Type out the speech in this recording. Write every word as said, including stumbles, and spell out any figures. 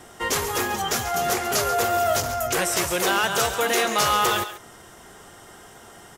नसीब ना चोपड़े मान